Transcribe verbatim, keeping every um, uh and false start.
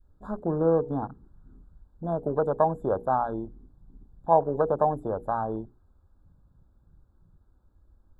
ถ้ากูเลิกเนี่ยแม่กูก็จะต้องเสียใจพ่อกูก็จะต้องเสียใจ